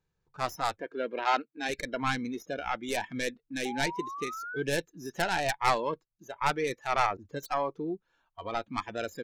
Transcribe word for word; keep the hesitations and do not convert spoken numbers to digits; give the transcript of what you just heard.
ካሳ ተክለ ብርሃን ናይ ቀዳማይ ሚኒስተር አብይ አሕመድ ናይ ዩናይትድ ስቴትስ ዑደት ዝተራየ ዓወት ዝዓበየ ተራ ዝተጻወቱ አባላት ማሕበረሰብ